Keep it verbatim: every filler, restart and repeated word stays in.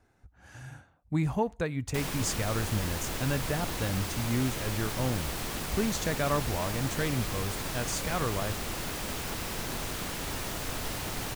We hope that you take these Scouters Minutes and adapt them to use as your own. Please check out our blog and trading post at Scouter Life